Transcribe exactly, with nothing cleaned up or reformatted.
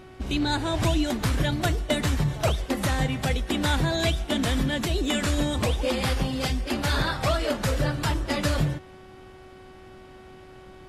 మహాబోయో గుర్రం అంటాడు ఒక్కసారి పడికి మహా లెక్క నన్న చెయ్యడు ఓకే అని అంటే మా ఓయో గుర్రం అంటాడు